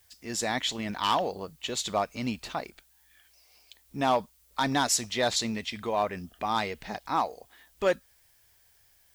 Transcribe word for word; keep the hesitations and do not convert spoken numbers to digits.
is actually an owl of just about any type. Now, I'm not suggesting that you go out and buy a pet owl, but